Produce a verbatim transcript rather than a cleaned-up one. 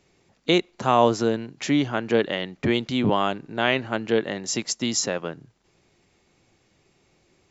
eight thousand three hundred and twenty one nine hundred and sixty seven